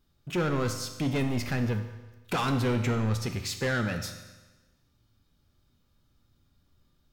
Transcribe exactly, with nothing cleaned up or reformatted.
journalists begin these kinds of gonzo journalistic experiments.